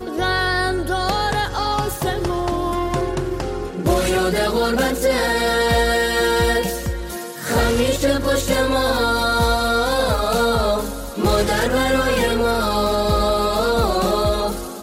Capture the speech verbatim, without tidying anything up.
غمدار آسمون بنیاد غربتت خمیشه پشت ما مادر برای ما